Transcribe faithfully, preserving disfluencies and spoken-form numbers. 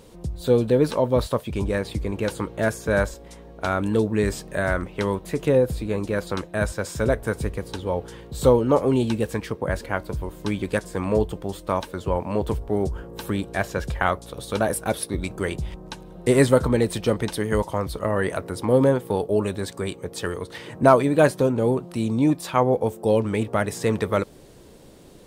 So there is other stuff you can get. You can get some S S um, Noblesse um, hero tickets. You can get some S S selector tickets as well. So not only are you getting triple S character for free, you're getting multiple stuff as well, multiple free S S characters. So that is absolutely great. It is recommended to jump into Hero Consory at this moment for all of these great materials. Now, if you guys don't know, the new Tower of God made by the same developer